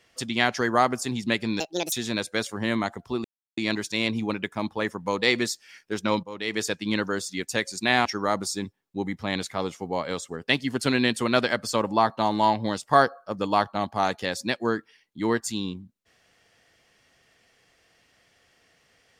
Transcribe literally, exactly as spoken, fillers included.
to DeAndre Robinson. He's making the decision that's best for him. I completely understand. He wanted to come play for Bo Davis. There's no Bo Davis at the University of Texas now. DeAndre Robinson will be playing his college football elsewhere. Thank you for tuning in to another episode of Locked On Longhorns, part of the Locked On Podcast Network, your team